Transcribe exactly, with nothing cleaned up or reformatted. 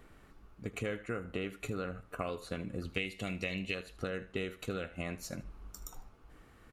The character of Dave Killer Carlson is based on then Jets player Dave Killer Hansen.